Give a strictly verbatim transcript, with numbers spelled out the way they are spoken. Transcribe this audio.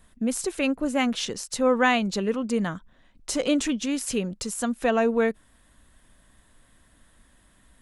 Mister Fink was anxious to arrange a little dinner to introduce him to some fellow workers.